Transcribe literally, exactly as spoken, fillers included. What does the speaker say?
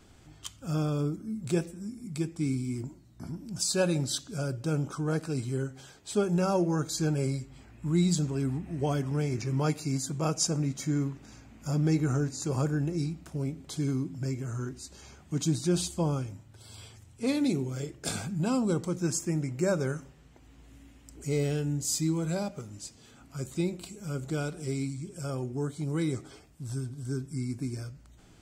uh, get, get the settings uh, done correctly here. So it now works in a reasonably wide range. In my case, about seventy-two uh, megahertz to one hundred eight point two megahertz, which is just fine. Anyway, now I'm going to put this thing together and see what happens. I think I've got a uh, working radio. The the the, the uh,